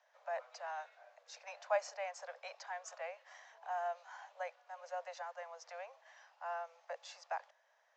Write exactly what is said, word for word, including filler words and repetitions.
but uh, she can eat twice a day instead of eight times a day, um, like Mademoiselle Desjardins was doing, um, but she's back.